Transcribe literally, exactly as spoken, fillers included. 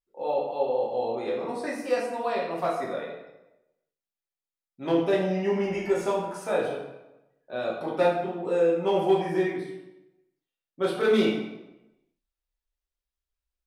Ó ó ó Ian, eu não sei se é, se não é, não faço ideia. Não tenho nenhuma indicação de que seja. Ah, portanto, ah, não vou dizer isso. Mas para mim